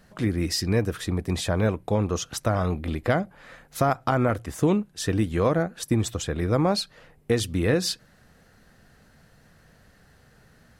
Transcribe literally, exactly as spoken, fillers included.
Πλήρη συνέντευξη με την Chanel Condos στα αγγλικά θα αναρτηθούν σε λίγη ώρα στην ιστοσελίδα μας ες μπι ες